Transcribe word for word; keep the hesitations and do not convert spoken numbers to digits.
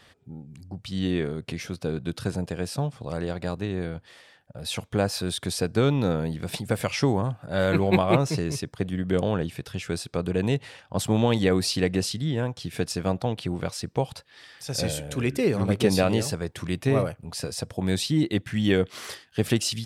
goupiller euh, quelque chose de, de très intéressant. Il faudra aller regarder euh, sur place ce que ça donne. Il va, il va faire chaud, hein. À Lourmarin, c'est, c'est près du Luberon, là il fait très chaud à cette période de l'année. En ce moment, il y a aussi la Gacilly, hein, qui fête ses vingt ans, qui a ouvert ses portes. Ça, c'est euh, tout l'été. Hein, le week-end dernier, hein. Ça va être tout l'été, ouais, ouais. Donc ça, ça promet aussi. Et puis, euh, réflexivité.